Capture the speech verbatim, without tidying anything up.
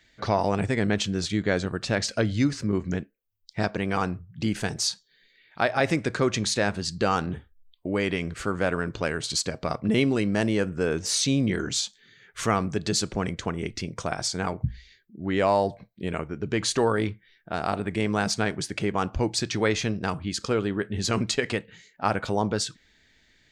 call, and I think I mentioned this to you guys over text, a youth movement happening on defense. I, I think the coaching staff is done waiting for veteran players to step up, namely many of the seniors from the disappointing twenty eighteen class. Now, we all, you know, the, the big story uh, out of the game last night was the Kayvon Pope situation. Now, he's clearly written his own ticket out of Columbus.